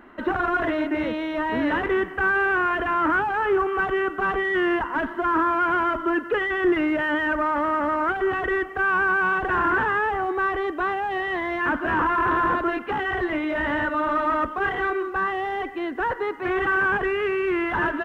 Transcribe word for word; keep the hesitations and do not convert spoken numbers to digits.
छोड़ दी है, लड़ता रहा उमर पर असहाब के लिए, वो लड़ता रहा उमर पर असहाब के लिए, वो पैगंबर की सब प्यारी